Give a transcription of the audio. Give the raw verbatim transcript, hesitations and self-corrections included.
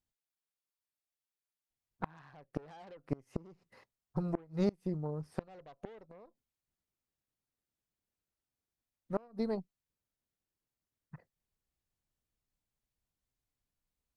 Ah, claro que sí. Son buenísimos. Son al vapor, ¿no? No, dime.